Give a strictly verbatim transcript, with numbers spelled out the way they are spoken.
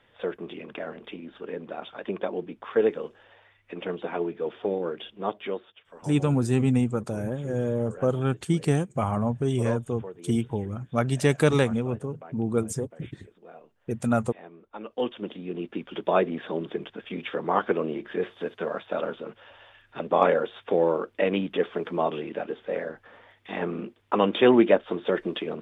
certainty and guarantees within that. I think that will be critical in terms of how we go forward, not just for ये तो मुझे भी नहीं पता है, पर ठीक है, पहाड़ों पे ही है तो ठीक होगा, बाकी चेक कर लेंगे वो तो गूगल से, इतना तो. And ultimately you need people to buy these homes into the future. A market only exists if there are sellers and, and buyers for any different commodity that is there. Um, and until we get some certainty on